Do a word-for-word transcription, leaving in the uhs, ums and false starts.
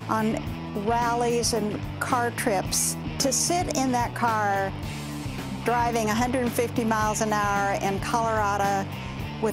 on rallies and car trips. To sit in that car driving one hundred fifty miles an hour in Colorado